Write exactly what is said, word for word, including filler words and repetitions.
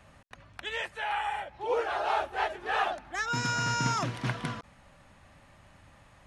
Inizia!